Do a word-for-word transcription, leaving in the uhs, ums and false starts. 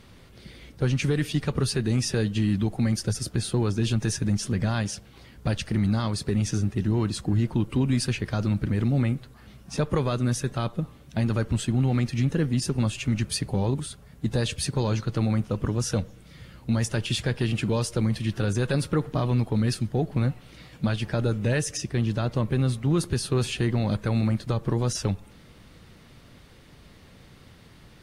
Então a gente verifica a procedência de documentos dessas pessoas, desde antecedentes legais, parte criminal, experiências anteriores, currículo, tudo isso é checado no primeiro momento. Se aprovado nessa etapa, ainda vai para um segundo momento de entrevista com o nosso time de psicólogos e teste psicológico até o momento da aprovação. Uma estatística que a gente gosta muito de trazer, até nos preocupava no começo um pouco, né? Mas de cada dez que se candidatam, apenas duas pessoas chegam até o momento da aprovação.